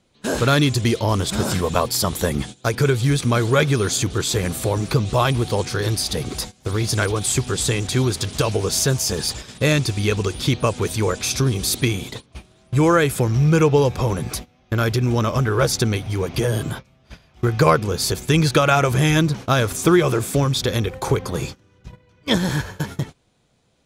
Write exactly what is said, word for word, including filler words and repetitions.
But I need to be honest with you about something. I could have used my regular Super Saiyan form combined with Ultra Instinct. The reason I went Super Saiyan two is to double the senses, and to be able to keep up with your extreme speed. You're a formidable opponent, and I didn't want to underestimate you again. Regardless, if things got out of hand, I have three other forms to end it quickly.